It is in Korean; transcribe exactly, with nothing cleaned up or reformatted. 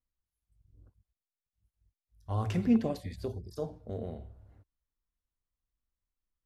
아 캠페인도 할 수 있어 거기서? 어어.